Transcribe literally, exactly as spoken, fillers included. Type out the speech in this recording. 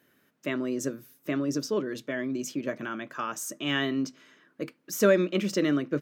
families of families of soldiers bearing these huge economic costs. And like, so I'm interested in like,